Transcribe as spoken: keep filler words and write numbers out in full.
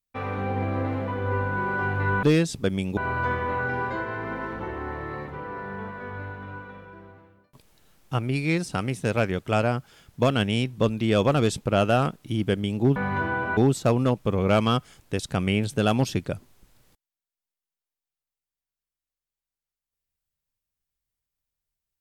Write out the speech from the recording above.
Benvingut. Amigues, amics de Ràdio Clara, bona nit, bon dia o bona vesprada i benvinguts a un nou programa dels Camins de la Música.